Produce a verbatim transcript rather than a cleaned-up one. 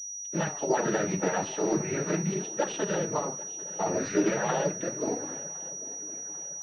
La Croix de la Libération lui est remise personnellement par le général de Gaulle.